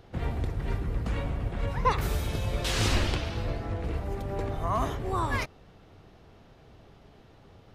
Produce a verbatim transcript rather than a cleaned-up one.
Huh? Whoa.